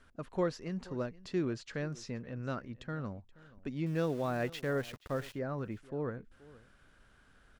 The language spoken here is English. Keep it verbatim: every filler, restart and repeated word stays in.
Of course, intellect, too, is transient and not eternal, but you know why I cherish a partiality for it.